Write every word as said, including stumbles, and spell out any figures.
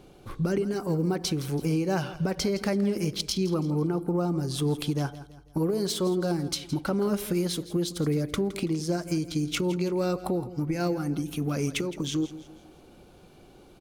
balina obumativu era bateeka nnyo ekitiibwa mu lunaku lw'amazuukira olw'ensonga nti Mukama waffe Yesu Kristo lwe yatuukiriza ekyo ekyogerwako mu byawandiikibwa eky'okuzuukuka.